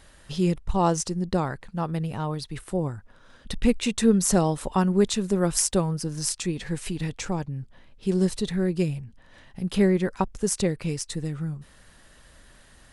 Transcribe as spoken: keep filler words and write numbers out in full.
He had paused in the dark not many hours before, to picture to himself on which of the rough stones of the street her feet had trodden. He lifted her again, and carried her up the staircase to their room.